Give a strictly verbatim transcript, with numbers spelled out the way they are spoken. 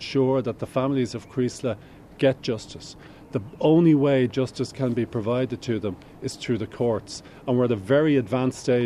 sure that the families of Creeslough get justice. The only way justice can be provided to them is through the courts, and we're at a very advanced stage